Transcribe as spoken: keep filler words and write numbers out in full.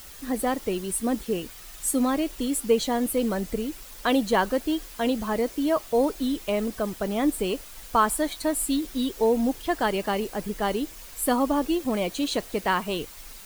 हजार तेवीस मध्ये सुमारे तीस देशांचे मंत्री आणि जागतिक आणि भारतीय ओ ई एम कंपन्यांचे पासष्ट सी ई ओ मुख्य कार्यकारी अधिकारी सहभागी होण्याची शक्यता आहे.